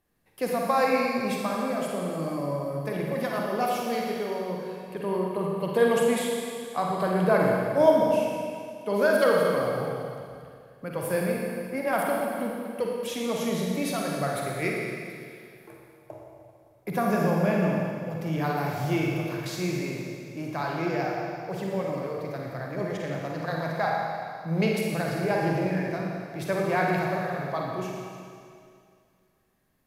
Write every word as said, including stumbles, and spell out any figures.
Και θα πάει η Ισπανία στον τελικό για να απολαύσουμε και το, και το, το, το τέλος της από τα λιοντάρια. Όμως, το δεύτερο θέμα με το Θέμη είναι αυτό που το, το ψιλοσυζητήσαμε την Παρασκευή. Ήταν δεδομένο ότι η αλλαγή, το ταξίδι, η Ιταλία, όχι μόνο ότι ήταν Ουκρανία, όποιος και να ήταν, πραγματικά mixed Βραζιλία, Αργεντινή ήταν. Πιστεύω ότι οι Άγγλοι θα πέραν από πάνω τους.